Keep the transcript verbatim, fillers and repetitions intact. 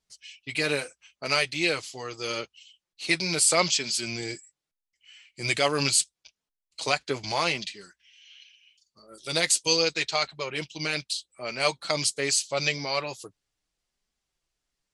you get a an idea for the hidden assumptions in the in the government's collective mind here. Uh, the next bullet, they talk about implement an outcomes-based funding model for